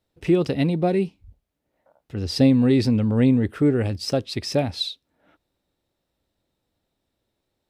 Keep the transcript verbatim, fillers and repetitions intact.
appeal to anybody? For the same reason the Marine recruiter had such success.